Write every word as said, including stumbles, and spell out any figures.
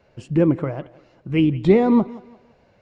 Democrat, the Dem